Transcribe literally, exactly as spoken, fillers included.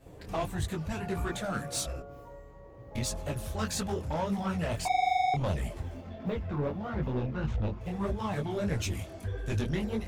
Offers competitive returns and flexible online access to money. Make the reliable investment in reliable energy. The Dominion